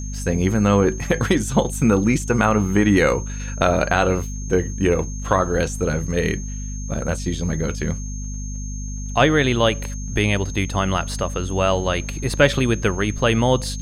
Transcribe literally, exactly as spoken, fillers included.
thing, even though it, it results in the least amount of video uh, out of the you know progress that I've made. But that's usually my go-to. I really like being able to do time-lapse stuff as well, like especially with the replay mods.